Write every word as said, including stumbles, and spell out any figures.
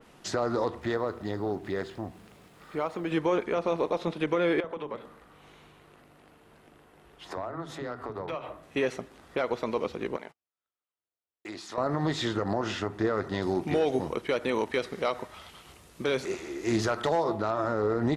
Sad otpjevat njegovu pjesmu? Ja sam biti bolje, ja sam, ja sam ti bolje jako dobar. Stvarno si jako dobar? Da, jesam. Jako sam dobar sa Djibonijom. I stvarno misliš da možeš otpjevat njegovu pjesmu? Mogu otpjevat njegovu pjesmu, jako. Bez... I, i za to da